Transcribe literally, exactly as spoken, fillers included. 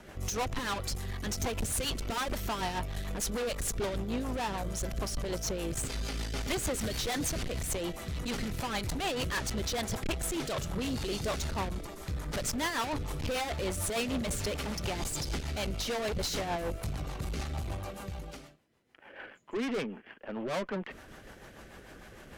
drop out and take a seat by the fire as we explore new realms and possibilities. This is Magenta Pixie. You can find me at magenta pixie dot weebly dot com. But now, here is Zany Mystic and guest. Enjoy the show. Greetings and welcome to